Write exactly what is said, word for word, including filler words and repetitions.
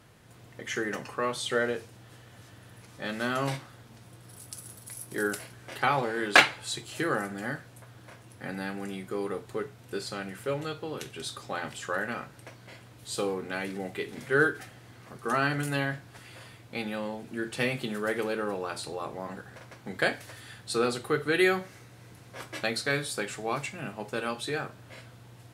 Make sure you don't cross thread it. And now your collar is secure on there, and then when you go to put this on your film nipple, it just clamps right on. So now you won't get any dirt or grime in there, and you'll your tank and your regulator will last a lot longer. Okay, so that was a quick video. Thanks guys, thanks for watching, and I hope that helps you out.